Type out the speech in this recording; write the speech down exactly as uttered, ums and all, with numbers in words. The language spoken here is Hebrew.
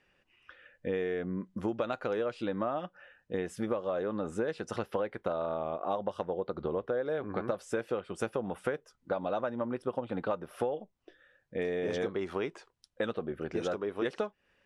והוא בנה קריירה שלמה סביב הרעיון הזה שצריך לפרק את הארבע חברות הגדולות האלה. הוא כתב ספר שהוא ספר מופת, גם עליו אני ממליץ בחום, שנקרא The Four. יש גם בעברית? אין אותו בעברית. יש אותו בעברית? יש לו?